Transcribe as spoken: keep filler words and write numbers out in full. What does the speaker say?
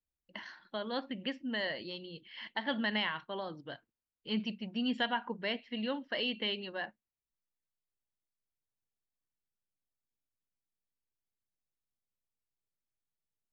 خلاص الجسم يعني اخد مناعة خلاص بقى. انتي بتديني سبع كوبايات في اليوم، فايه تاني بقى؟